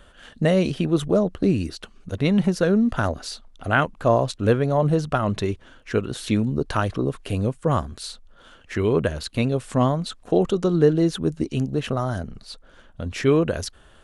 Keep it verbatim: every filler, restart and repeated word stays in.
Nay, he was well pleased that in his own palace an outcast living on his bounty should assume the title of King of France, should, as King of France, quarter the lilies with the English lions, and should, as